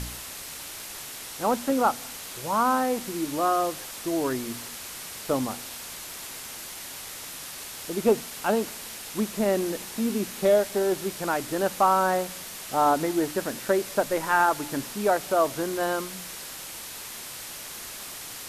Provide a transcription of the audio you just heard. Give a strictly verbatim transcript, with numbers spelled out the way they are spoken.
And I want you to think about, why do we love stories so much? Well, because I think we can see these characters, we can identify uh, maybe with different traits that they have, we can see ourselves in them.